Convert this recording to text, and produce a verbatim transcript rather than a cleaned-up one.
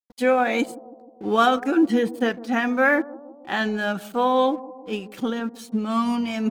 Joyce, welcome to September and the full eclipse moon in